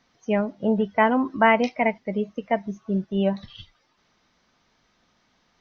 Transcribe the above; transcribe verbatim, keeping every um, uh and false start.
indicaron varias características distintivas.